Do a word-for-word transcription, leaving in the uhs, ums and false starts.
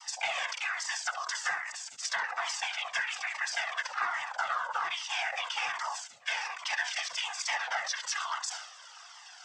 And irresistible desserts. Start by saving thirty-three percent with Prime on all body hair and candles. And get a fifteen step bunch of tulips.